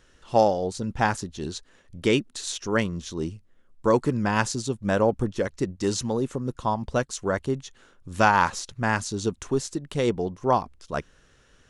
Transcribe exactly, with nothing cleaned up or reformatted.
Halls and passages gaped strangely. Broken masses of metal projected dismally from the complex wreckage. Vast masses of twisted cable dropped like